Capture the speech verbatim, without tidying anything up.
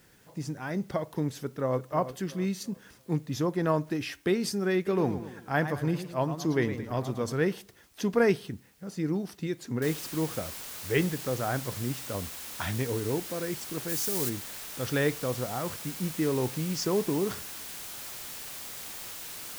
diesen Einpackungsvertrag abzuschließen und die sogenannte Spesenregelung einfach nicht anzuwenden, also das Recht zu brechen. Ja, sie ruft hier zum Rechtsbruch auf. Wendet das einfach nicht an. Eine Europarechtsprofessorin. Da schlägt also auch die Ideologie so durch,